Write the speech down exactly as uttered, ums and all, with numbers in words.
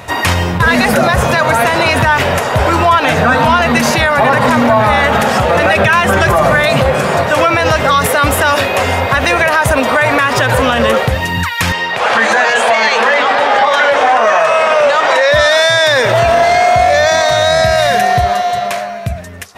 I guess the message that we're sending is that we want it. We want it this year. We're gonna come prepared. And the guys looked great. The women looked awesome. So I think we're gonna have some great matchups in London.